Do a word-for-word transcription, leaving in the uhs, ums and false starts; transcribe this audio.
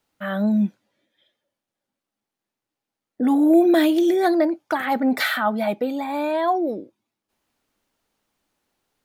ปัง รู้ไหม เรื่องนั้นกลายเป็นข่าวใหญ่ไปแล้ว